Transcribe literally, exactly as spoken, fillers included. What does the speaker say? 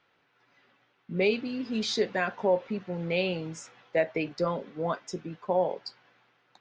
Maybe he should not call people names that they don't want to be called.